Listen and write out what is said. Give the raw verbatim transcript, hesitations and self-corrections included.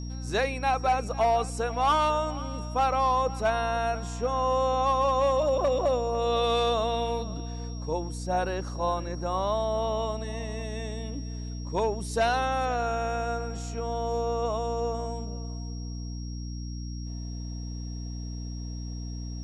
زینب از آسمان فراتر شد، کوثر خاندان کوثر شد.